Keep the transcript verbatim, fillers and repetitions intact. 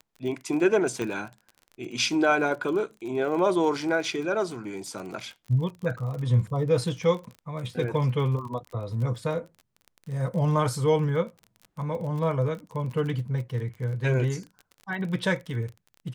LinkedIn'de de mesela e, işinle alakalı inanılmaz orijinal şeyler hazırlıyor insanlar. Mutlaka abicim faydası çok ama işte Evet. kontrollü olmak lazım. Yoksa e, onlarsız olmuyor ama onlarla da kontrollü gitmek gerekiyor. Dengeyi Evet. aynı bıçak gibi.